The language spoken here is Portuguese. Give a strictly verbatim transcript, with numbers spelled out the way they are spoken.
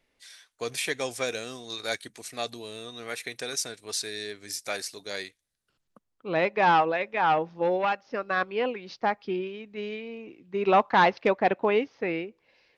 Quando chegar o verão, daqui pro final do ano, eu acho que é interessante você visitar esse lugar aí. Legal, legal. Vou adicionar a minha lista aqui de, de locais que eu quero conhecer.